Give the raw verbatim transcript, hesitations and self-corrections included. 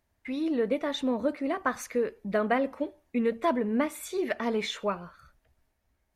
Puis le détachement recula parce que, d'un balcon, une table massive allait choir.